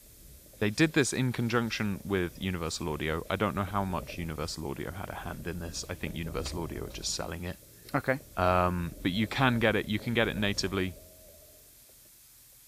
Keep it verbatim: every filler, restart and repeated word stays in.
They did this in conjunction with Universal Audio. I don't know how much Universal Audio had a hand in this. I think Universal Audio are just selling it. Okay. Um, but you can get it. You can get it natively.